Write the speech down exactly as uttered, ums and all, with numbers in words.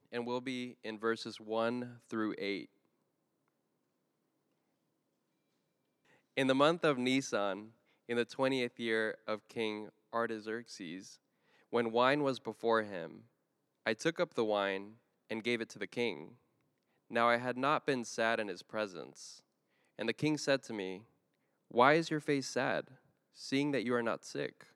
and we'll be in verses one through eight. In the month of Nisan, in the twentieth year of King Artaxerxes, when wine was before him, I took up the wine and gave it to the king. Now I had not been sad in his presence. And the king said to me, "Why is your face sad, seeing that you are not sick?"